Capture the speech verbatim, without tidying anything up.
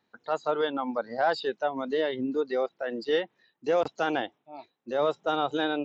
अठरा survey number ह्या शेतामध्ये हिंदू देवस्थानचे देवस्थान आहे. देवस्थान असल्यानंतर